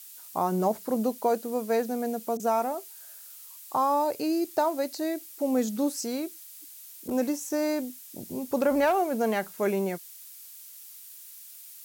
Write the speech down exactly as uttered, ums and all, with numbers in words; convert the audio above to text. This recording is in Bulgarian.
а, нов продукт, който въвеждаме на пазара. А, и там вече помежду си, нали, се подравняваме на някаква линия.